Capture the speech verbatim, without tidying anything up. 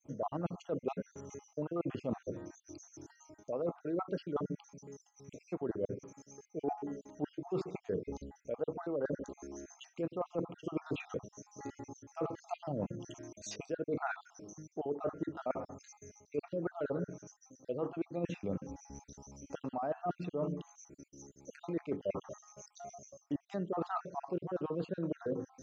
বাহান্ন খ্রিস্টাব্দের পনেরোই ডিসেম্বর তাদের পরিবারটা ছিল দুঃখী পরিবার ও পরিস্থিতিতে তাদের পরিবারের কেন্দ্র ছিল তার পিতামহ সিজার বেকার ও তার পিতা এলমে বেকার পদার্থবিজ্ঞানী ছিলেন। তার মায়ের নাম ছিল এমিলি কেপার। বিজ্ঞান চর্চা যথেষ্ট